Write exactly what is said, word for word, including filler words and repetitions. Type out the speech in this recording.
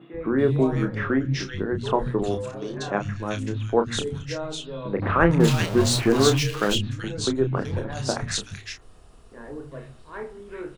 agreeable retreat is very comfortable for me after my misfortunes, and the kindness of this generous prince completed my satisfaction.